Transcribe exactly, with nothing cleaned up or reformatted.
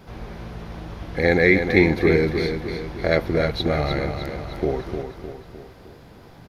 and eighteen threads after that's nine, four.